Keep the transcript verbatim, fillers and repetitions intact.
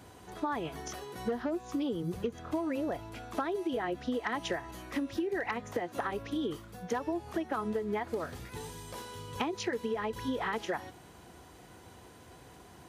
Client. The host's name is Corelic. Find the I P address, computer access I P, double-click on the network. Enter the I P address.